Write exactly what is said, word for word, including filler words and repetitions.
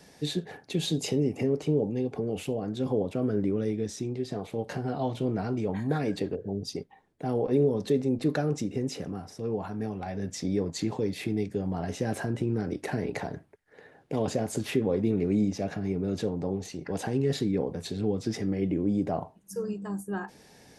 其实就是前几天我听我们那个朋友说完之后，我专门留了一个心，就想说看看澳洲哪里有卖这个东西。但我因为我最近就刚几天前嘛，所以我还没有来得及有机会去那个马来西亚餐厅那里看一看。那我下次去我一定留意一下，看看有没有这种东西。我猜应该是有的，只是我之前没留意到。注意到是吧？